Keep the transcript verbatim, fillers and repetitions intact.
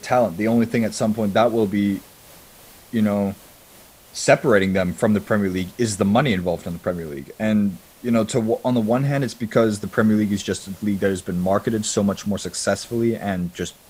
talent. The only thing at some point that will be, you know, separating them from the Premier League is the money involved in the Premier League. And, you know, to on the one hand, it's because the Premier League is just a league that has been marketed so much more successfully and just